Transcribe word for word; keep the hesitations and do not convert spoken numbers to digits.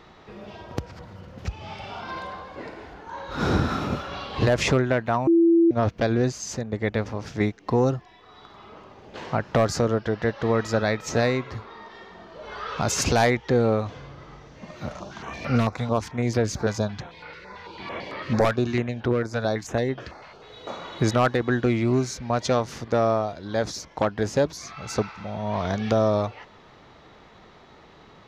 Left shoulder down of pelvis, indicative of weak core. A torso rotated towards the right side. A slight uh, knocking of knees is present. Body leaning towards the right side. Is not able to use much of the left quadriceps, so uh, and the